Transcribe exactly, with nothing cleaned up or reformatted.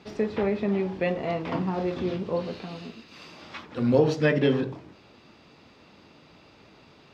situation you've been in, and how did you overcome it? The most negative